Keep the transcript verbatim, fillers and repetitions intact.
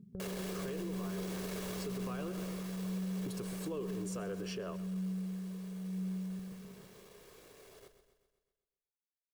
cradle the violet. So the violet used to float inside of the shell.